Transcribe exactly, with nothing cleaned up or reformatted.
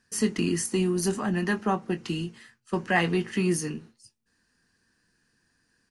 cities the use of another property for private reasons.